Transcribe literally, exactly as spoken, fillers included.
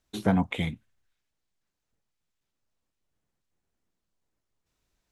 gustan o qué?